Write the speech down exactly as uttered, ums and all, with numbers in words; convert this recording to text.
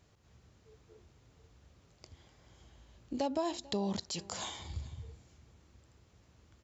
добавь тортик